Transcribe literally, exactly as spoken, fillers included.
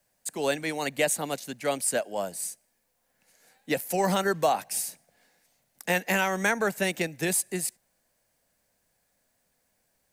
School. Anybody want to guess how much the drum set was? Yeah, four hundred bucks. And, and I remember thinking, this is